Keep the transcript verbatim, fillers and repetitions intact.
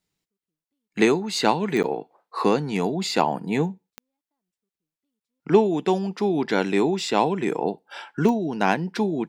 刘小柳和牛小妞。路东住着刘小柳，路南住